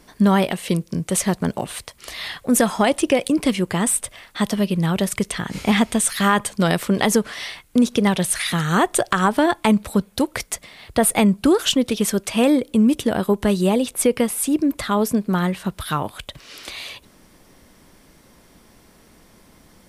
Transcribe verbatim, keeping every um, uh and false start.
neu erfinden. Das hört man oft. Unser heutiger Interviewgast hat aber genau das getan. Er hat das Rad neu erfunden. Also nicht genau das Rad, aber ein Produkt, das ein durchschnittliches Hotel in Mitteleuropa jährlich ca. siebentausend Mal verbraucht.